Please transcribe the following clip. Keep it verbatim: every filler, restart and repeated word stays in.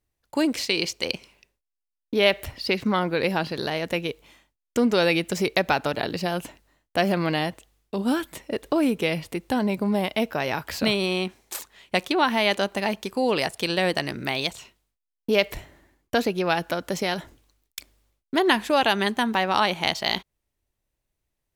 Kuinka siistiä? Jep, siis mä oon kyllä ihan silleen jotenkin, tuntuu jotenkin tosi epätodelliselta. Tai semmoinen, että what? Että oikeesti, tää on niinku meidän eka jakso. Niin. Ja kiva hei, että olette kaikki kuulijatkin löytänyt meidät. Jep, tosi kiva, että olette siellä. Mennäänkö suoraan meidän tämän päivän aiheeseen?